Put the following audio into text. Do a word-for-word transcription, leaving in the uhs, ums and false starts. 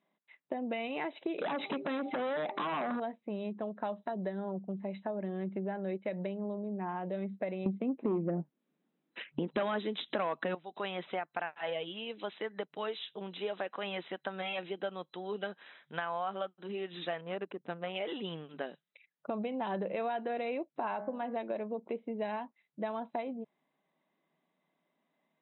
Também acho que, acho que conhecer a orla, assim, então um calçadão com restaurantes, à noite é bem iluminada, é uma experiência incrível. Então a gente troca, eu vou conhecer a praia aí, você depois um dia vai conhecer também a vida noturna na orla do Rio de Janeiro, que também é linda. Combinado, eu adorei o papo, mas agora eu vou precisar dar uma saída.